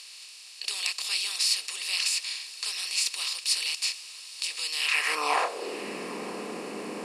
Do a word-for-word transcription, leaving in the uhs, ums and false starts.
dont la croyance se bouleverse comme un espoir obsolète du bonheur à venir.